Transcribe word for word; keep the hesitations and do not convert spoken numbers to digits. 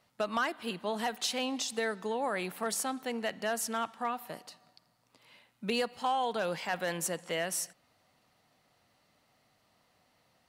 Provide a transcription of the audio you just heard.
But my people have changed their glory for something that does not profit. Be appalled, O heavens, at this,